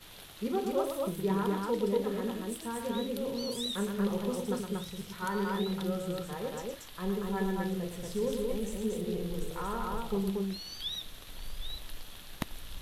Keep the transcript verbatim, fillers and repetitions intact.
Lieber Thorsten, wir haben turbulente Handelstage hinter uns. Anfang August macht noch die Panik an den Börsen breit, angefangen an den Rezessionsängsten in den U S A und